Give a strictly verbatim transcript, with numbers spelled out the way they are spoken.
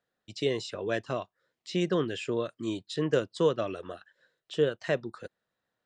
一件小外套，激动地说：“你真的做到了吗？这太不可能！”